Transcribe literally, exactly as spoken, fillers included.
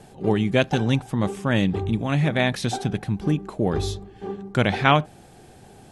or you got the link from a friend and you want to have access to the complete course, go to how